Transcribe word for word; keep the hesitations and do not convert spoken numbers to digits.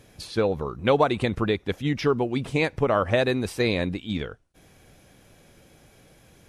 silver. Nobody can predict the future, but we can't put our head in the sand either.